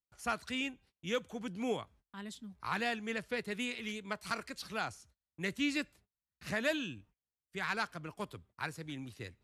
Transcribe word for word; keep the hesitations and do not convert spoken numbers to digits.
صادقين يبكوا بدموع. على شنو؟ على الملفات هذه اللي ما تحركتش خلاص نتيجة خلل في علاقة بالقطب على سبيل المثال.